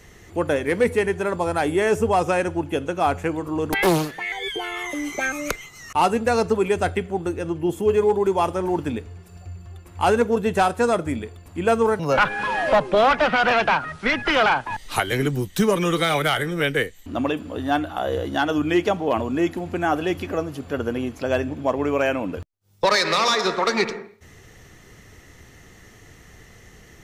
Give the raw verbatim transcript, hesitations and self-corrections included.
പോട്ടെ, രമേശ് ചെന്നിത്തലയുടെ മകൻ ഐ എ എസ് പാസ്സായതിനെ കുറിച്ച് എന്തൊക്കെ ആക്ഷേപമുള്ളൊരു അതിൻ്റെ അകത്ത് വലിയ തട്ടിപ്പുണ്ട് എന്ന് ദുസ്സൂചനയോടുകൂടി വാർത്തകൾ കൊടുത്തില്ലേ? അതിനെക്കുറിച്ച് ചർച്ച നടത്തിയില്ലേ? ഇല്ലാന്ന് പറയുന്നത് അല്ലെങ്കിൽ ബുദ്ധി പറഞ്ഞു കൊടുക്കാൻ അവൻ ആരെങ്കിലും വേണ്ടേ? നമ്മൾ ഞാൻ ഞാനത് ഉന്നയിക്കാൻ പോവാണ്. ഉന്നയിക്കുമ്പോൾ പിന്നെ അതിലേക്ക് കിടന്ന് ചുറ്റെടുത്ത് എനിക്ക് ചില കാര്യം കൂടി മറുപടി പറയാനും ഉണ്ട്. കുറെ നാളായി ഇത് തുടങ്ങിയിട്ട്